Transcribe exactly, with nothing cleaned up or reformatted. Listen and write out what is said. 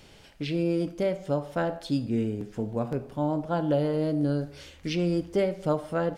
J'étais fort fatigué, faut boire et prendre haleine. J'étais fort fatigué.